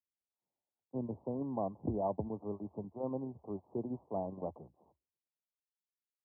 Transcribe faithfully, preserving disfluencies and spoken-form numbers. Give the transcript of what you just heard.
In the same month, the album was released in Germany through City Slang Records.